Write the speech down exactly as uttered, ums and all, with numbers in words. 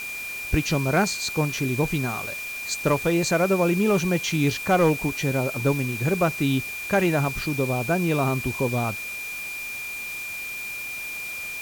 Pričom raz skončili vo finále. Z trofeje sa radovali Miloš Mečíř, Karol Kučera a Dominik Hrbatý, Karina Habšudová, Daniela Hantuchová,